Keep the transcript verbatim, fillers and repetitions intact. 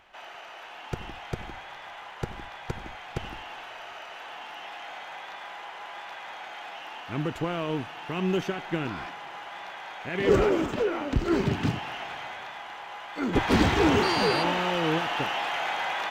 Number twelve from the shotgun. Heavy rush. Oh, left up.